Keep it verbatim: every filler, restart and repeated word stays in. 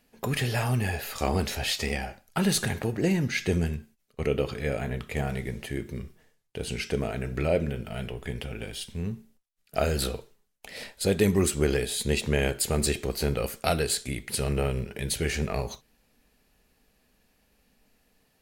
Gute Laune, Frauenversteher, alles kein Problem, Stimmen. Oder doch eher einen kernigen Typen, dessen Stimme einen bleibenden Eindruck hinterlässt, hm? Also, seitdem Bruce Willis nicht mehr zwanzig Prozent auf alles gibt, sondern inzwischen auch